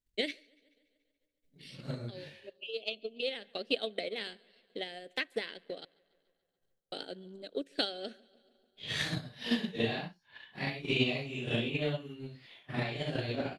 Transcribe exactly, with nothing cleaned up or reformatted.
Ừ, nhiều khi em cũng nghĩ là có khi ông đấy là là tác giả của, của um, Út Khờ. Thế á? Anh thì anh thì thấy um, hay nhất là cái đoạn